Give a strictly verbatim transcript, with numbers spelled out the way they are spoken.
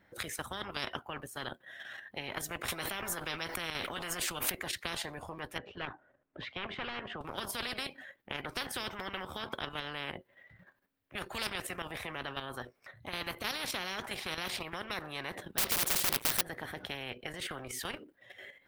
חיסכון והכל בסדר. אז מבחינתם זה באמת עוד איזשהו אפיק השקעה שהם יכולים לתת למשקיעים שלהם, שהוא מאוד סולידי, נותן תשואות מאוד נמוכות, אבל כולם יוצאים מרוויחים מהדבר הזה. נטליה שאלה אותי שאלה שהיא מאוד מעניינת, והייתי רוצה שניקח את זה ככה כאיזשהו ניסוי.